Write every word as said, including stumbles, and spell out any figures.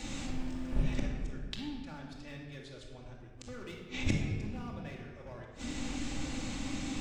thirteen times ten gives us one hundred thirty. The denominator of our equation.